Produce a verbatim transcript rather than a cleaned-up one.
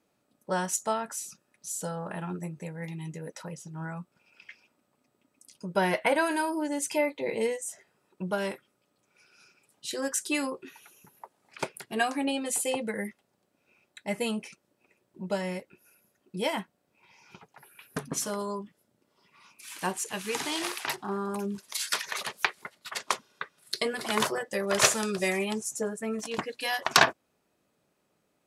last box, so I don't think they were gonna do it twice in a row. But I don't know who this character is, but she looks cute. I know her name is Saber, I think, but yeah. So that's everything. Um, in the pamphlet there was some variants to the things you could get.